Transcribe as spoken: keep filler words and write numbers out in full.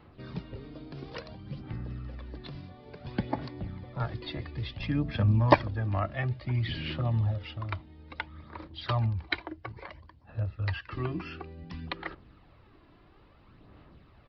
I checked these tubes and most of them are empty. Some have some, some have uh, screws.